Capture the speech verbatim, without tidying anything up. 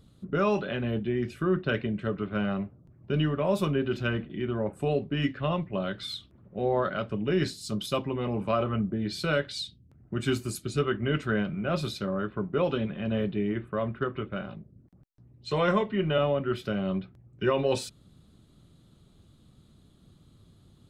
build N A D through taking tryptophan, then you would also need to take either a full B complex or at the least some supplemental vitamin B six, which is the specific nutrient necessary for building N A D from tryptophan. So I hope you now understand the almost